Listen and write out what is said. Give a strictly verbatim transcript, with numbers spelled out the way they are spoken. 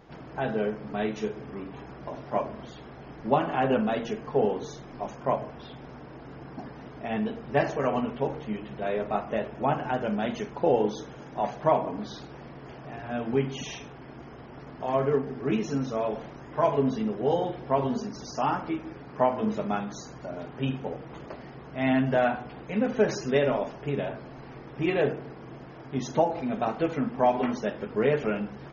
other major root of problems, one other major cause of problems. And that's what I want to talk to you today about, that one other major cause of problems, uh, which are the reasons of problems in the world, problems in society, problems amongst uh, people. And uh, in the first letter of Peter, Peter is talking about different problems that the brethren